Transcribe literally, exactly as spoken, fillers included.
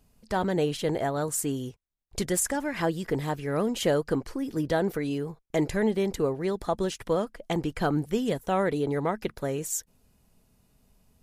Domination, L L C. To discover how you can have your own show completely done for you and turn it into a real published book and become the authority in your marketplace,